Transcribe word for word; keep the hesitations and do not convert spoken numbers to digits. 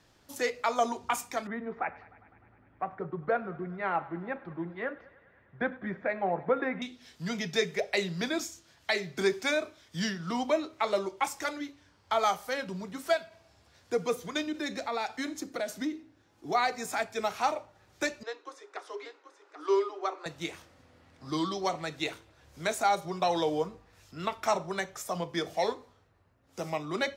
c'est alalu askan wi ñu sàcc parce que du benn du ñaar du ñett du ñeent depuis Senghor ba léegi ñu ngi dégg ay ministre ay directeur yuy luubal alalu askan wi à la fin du mujj fen te bés bu ne ñu dégg à la une ci presse bi waa ji sàcc na xar tëj nañ ko ci kaso gi loolu war na jeex loolu war na jeex message bu ndaw la woon naqar bu nekk sama biir xol te man lu nekk